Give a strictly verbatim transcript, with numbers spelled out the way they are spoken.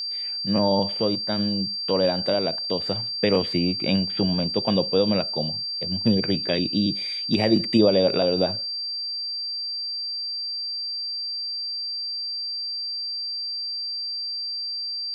No soy tan tolerante a la lactosa, pero sí en su momento cuando puedo me la como. Es muy rica y, y, y es adictiva, la, la verdad.